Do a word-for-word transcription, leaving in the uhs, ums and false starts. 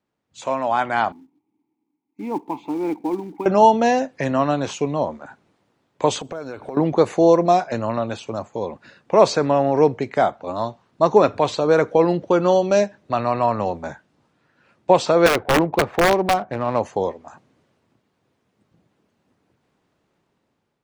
Sono Anam. Io posso avere qualunque nome e non ho nessun nome. Posso prendere qualunque forma e non ho nessuna forma. Però sembra un rompicapo, no? Ma come posso avere qualunque nome ma non ho nome? Posso avere qualunque forma e non ho forma.